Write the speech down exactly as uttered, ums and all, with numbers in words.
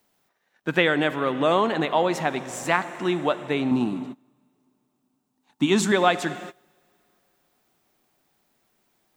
that they are never alone, and they always have exactly what they need. The Israelites are